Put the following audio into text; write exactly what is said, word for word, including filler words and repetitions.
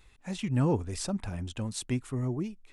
As you know, they sometimes don't speak for a week.